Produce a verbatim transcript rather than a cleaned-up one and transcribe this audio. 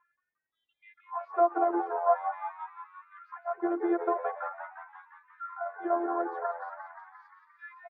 Stuff and everything like that. I'm gonna be a filmmaker. You know, you're right.